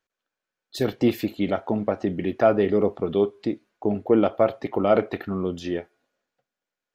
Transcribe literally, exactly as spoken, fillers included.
Certifichi la compatibilità dei loro prodotti con quella particolare tecnologia.